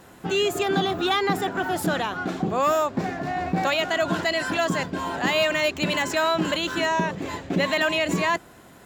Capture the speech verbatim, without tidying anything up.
¿Y siendo lesbiana ser profesora? Oh, todavía estar oculta en el closet. Hay una discriminación brígida desde la universidad.